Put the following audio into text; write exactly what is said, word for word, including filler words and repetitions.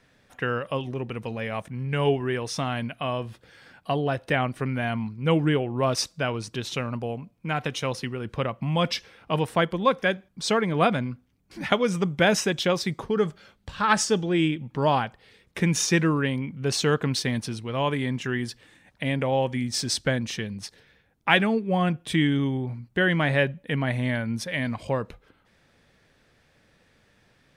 After a little bit of a layoff, no real sign of a letdown from them. No real rust that was discernible. Not that Chelsea really put up much of a fight, but look, that starting eleven, that was the best that Chelsea could have possibly brought, considering the circumstances with all the injuries and all the suspensions. I don't want to bury my head in my hands and harp